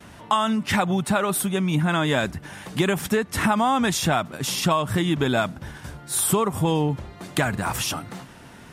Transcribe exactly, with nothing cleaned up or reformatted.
آن کبوتر و سوی میهن آید، گرفته تمام شب شاخه‌ای به لب، سرخ و گرد افشان.